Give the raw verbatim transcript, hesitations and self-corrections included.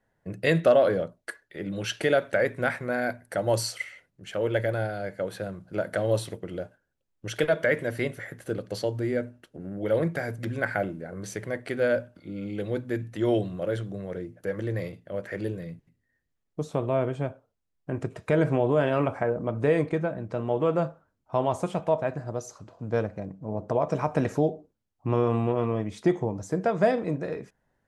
انت رأيك المشكلة بتاعتنا احنا كمصر، مش هقول لك انا كوسام، لا كمصر كلها، المشكلة بتاعتنا فين في حتة الاقتصاد ديت؟ ولو انت هتجيب لنا حل، يعني مسكناك كده لمدة يوم رئيس الجمهورية، هتعمل لنا ايه او هتحل لنا ايه؟ بص والله يا باشا، انت بتتكلم في موضوع، يعني اقول لك حاجه مبدئيا كده. انت الموضوع ده هو ما اثرش على الطبقه بتاعتنا احنا بس، خد خد بالك. يعني هو الطبقات اللي حتى اللي فوق هم هم- هم بيشتكوا، بس انت فاهم انت.